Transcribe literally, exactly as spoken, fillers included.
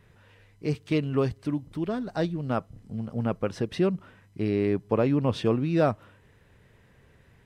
es que en lo estructural hay una, una, una percepción, eh, por ahí uno se olvida